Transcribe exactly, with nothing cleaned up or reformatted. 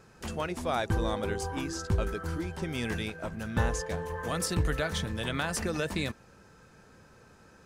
twenty-five kilometers east of the Cree community of Nemaska. Once in production, the Nemaska Lithium